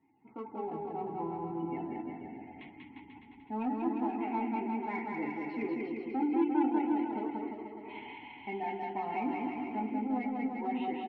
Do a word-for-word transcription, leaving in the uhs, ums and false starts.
purple and purple together. Now let's talk about how you practice too. Some people like to cook, and that's fine. Some people like to brush it